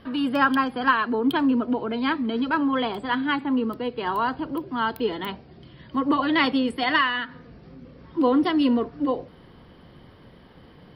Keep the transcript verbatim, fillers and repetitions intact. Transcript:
Video hôm nay sẽ là bốn trăm nghìn một bộ đây nhá. Nếu như bác mua lẻ sẽ là hai trăm nghìn một cây kéo thép đúc tỉa này. Một bộ như này thì sẽ là bốn trăm nghìn một bộ.